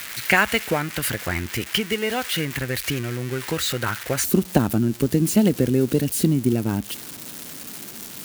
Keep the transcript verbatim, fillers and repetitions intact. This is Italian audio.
Cate quanto frequenti, che delle rocce in travertino lungo il corso d'acqua sfruttavano il potenziale per le operazioni di lavaggio.